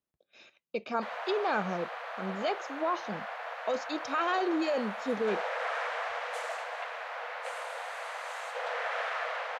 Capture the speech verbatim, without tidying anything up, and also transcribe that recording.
Er kam innerhalb von sechs Wochen aus Italien zurück.